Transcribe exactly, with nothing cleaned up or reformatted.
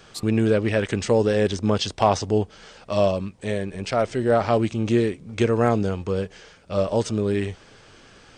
We knew that we had to control the edge as much as possible um, and, and try to figure out how we can get, get around them. But uh, ultimately,